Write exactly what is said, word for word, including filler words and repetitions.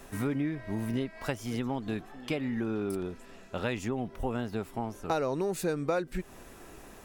Venu, vous venez précisément de quelle euh, région ou province de France? Alors nous on fait un bal